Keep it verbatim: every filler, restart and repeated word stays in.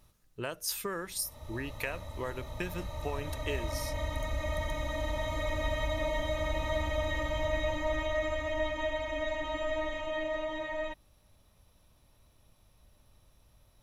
Let's first recap where the pivot point is.